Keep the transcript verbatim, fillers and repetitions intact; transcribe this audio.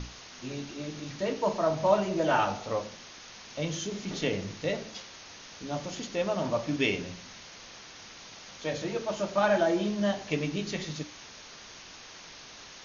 il, il, il tempo fra un polling e l'altro è insufficiente, il nostro sistema non va più bene. Cioè se io posso fare la in che mi dice se c'è